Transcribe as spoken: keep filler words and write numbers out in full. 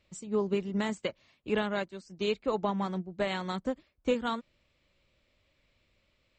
yol verilməzdi. İran radiosu deyir ki, Obamanın bu bəyanatı Tehran